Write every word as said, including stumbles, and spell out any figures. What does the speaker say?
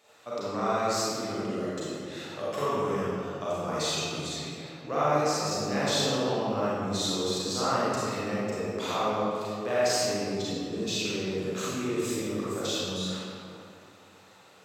at the RISE Theater Directive, a program of Maestro Music. RISE is a national online resource designed to connect and empower backstage and administrative and creative theater professionals